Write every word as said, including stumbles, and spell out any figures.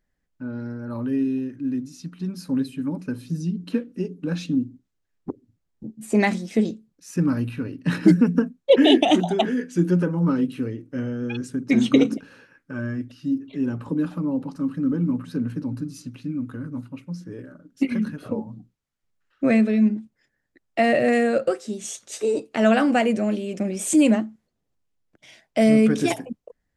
Euh, alors, les, les disciplines sont les suivantes, la physique et la chimie. C'est Marie Curie. C'est Marie Curie. C'est to- c'est totalement Marie Curie, euh, cette goth Ok. euh, qui est la première femme à remporter un prix Nobel, mais en plus, elle le fait dans deux disciplines. Donc, euh, non, franchement, c'est euh, c'est très, très fort. Ouais, vraiment. Euh, ok. Qui... Alors là, on va aller dans les... dans le cinéma. Je Euh, peux qui a... tester.